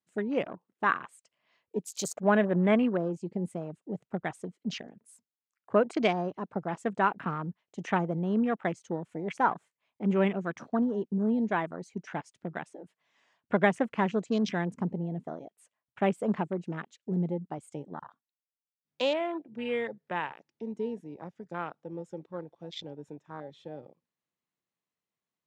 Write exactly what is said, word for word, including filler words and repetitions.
for you fast. It's just one of the many ways you can save with Progressive Insurance. Quote today at progressive dot com to try the Name Your Price tool for yourself and join over twenty-eight million drivers who trust Progressive. Progressive Casualty Insurance Company and Affiliates. Price and coverage match limited by state law. And we're back. And Daisy, I forgot the most important question of this entire show.